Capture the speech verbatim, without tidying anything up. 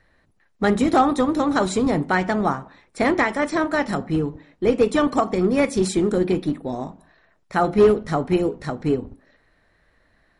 民主黨總統候選人拜登話：請大家參加投票，你哋將確定呢一次選舉嘅結果。投票，投票，投票。